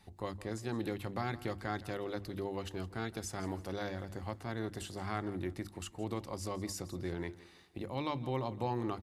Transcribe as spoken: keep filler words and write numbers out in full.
okkal kezdjem. Ugye, hogyha bárki a kártyáról le tudja olvasni a kártyaszámot, a lejárati határidőt és az a háromnegyedjű titkos kódot, azzal vissza tud élni. Ugye alapból a banknak